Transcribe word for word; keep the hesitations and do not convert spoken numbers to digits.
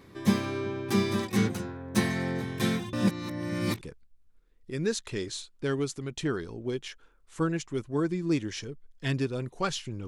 In this case, there was the material which, furnished with worthy leadership, ended unquestionably